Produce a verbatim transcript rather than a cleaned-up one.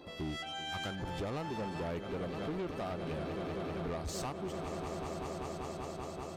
akan berjalan dengan baik dalam penyertaannya adalah satu